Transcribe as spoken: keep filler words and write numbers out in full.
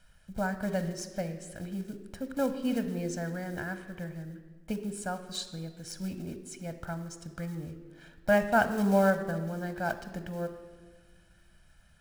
blacker than his face, and he took no heed of me as I ran after him, thinking selfishly of the sweetmeats he had promised to bring me. But I thought no more of them when I got to the door